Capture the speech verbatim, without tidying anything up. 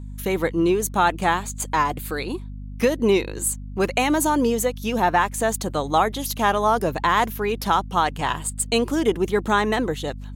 Favorite news podcasts ad-free? Good news! With Amazon Music, you have access to the largest catalog of ad-free top podcasts included with your Prime membership.